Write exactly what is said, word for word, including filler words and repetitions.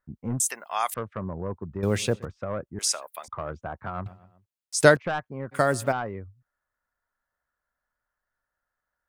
an instant offer from a local dealership, or sell it yourself on cars dot com. Start tracking your car's value.